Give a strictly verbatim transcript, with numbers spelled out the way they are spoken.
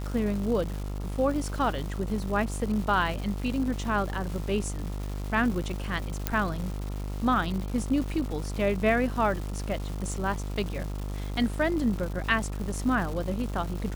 clearing wood, before his cottage with his wife sitting by and feeding her child out of a basin, round which a cat is prowling. Mind, his new pupil stared very hard at the sketch of this last figure, and Frendenberger asked with a smile whether he thought he could